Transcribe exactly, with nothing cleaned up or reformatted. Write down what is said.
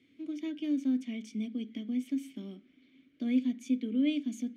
친구 사귀어서 잘 지내고 있다고 했었어. 너희 같이 노르웨이 갔었잖아.